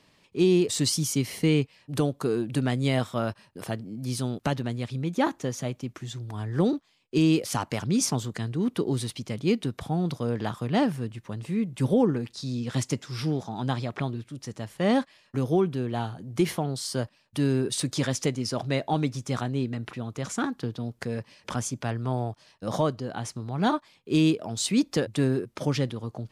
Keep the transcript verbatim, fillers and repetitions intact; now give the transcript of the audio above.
Et ceci s'est fait donc de manière, euh, enfin disons pas de manière immédiate, ça a été plus ou moins long. Et ça a permis, sans aucun doute, aux hospitaliers de prendre la relève du point de vue du rôle qui restait toujours en arrière-plan de toute cette affaire, le rôle de la défense de ce qui restait désormais en Méditerranée et même plus en Terre Sainte, donc euh, principalement Rhodes à ce moment-là, et ensuite de projets de reconquête